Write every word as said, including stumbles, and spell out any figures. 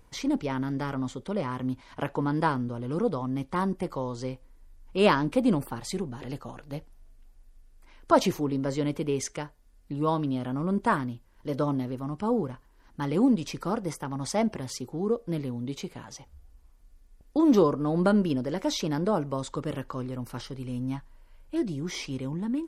Scina piana andarono sotto le armi, raccomandando alle loro donne tante cose e anche di non farsi rubare le corde. Poi ci fu l'invasione tedesca. Gli uomini erano lontani, le donne avevano paura, ma le undici corde stavano sempre al sicuro nelle undici case. Un giorno un bambino della cascina andò al bosco per raccogliere un fascio di legna e udì uscire un lamento